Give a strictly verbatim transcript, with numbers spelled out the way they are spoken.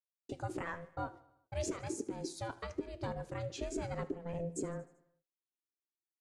franco risale spesso al territorio francese della Provenza.